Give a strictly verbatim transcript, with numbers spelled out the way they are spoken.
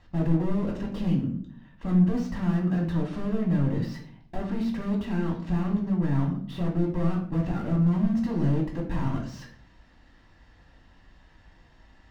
By the will of the king, from this time until further notice, every stray child found in the realm shall be brought without a moment's delay to the palace.